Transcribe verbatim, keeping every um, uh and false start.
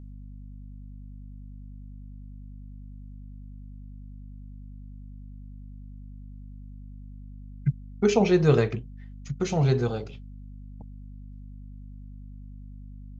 Tu peux changer de règle. Tu peux changer de règle.